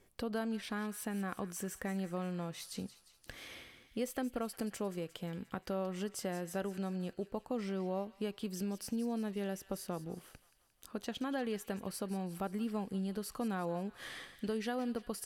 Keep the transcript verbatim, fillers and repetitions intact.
To da mi szansę na odzyskanie wolności. Jestem prostym człowiekiem, a to życie zarówno mnie upokorzyło, jak i wzmocniło na wiele sposobów. Chociaż nadal jestem osobą wadliwą i niedoskonałą, dojrzałem do postawy